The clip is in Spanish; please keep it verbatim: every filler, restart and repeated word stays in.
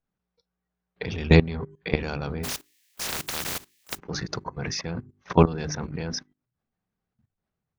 El Helenio era a la vez depósito comercial, foro de asambleas